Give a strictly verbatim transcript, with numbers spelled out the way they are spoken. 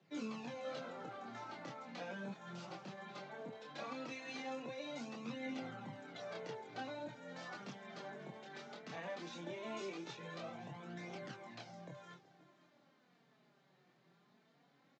appreciate you.